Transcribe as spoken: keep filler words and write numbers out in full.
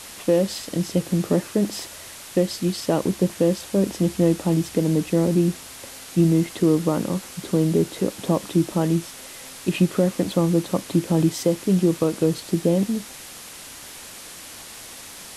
first and second preference. First, you start with the first votes, and if no parties get a majority, you move to a runoff between the two, top two parties. If you preference one of the top two parties second, your vote goes to them.